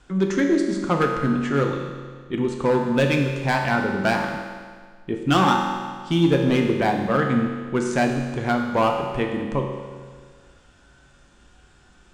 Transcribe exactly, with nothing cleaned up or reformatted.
If the trick is discovered prematurely, it was called letting the cat out of the bag. If not, he that made the bad bargain was said to have bought a pig in a poke.